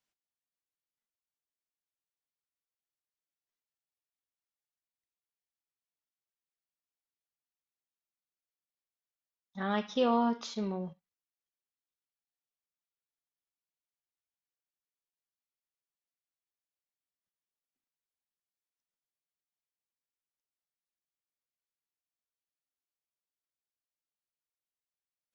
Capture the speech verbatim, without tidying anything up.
Ah, que ótimo.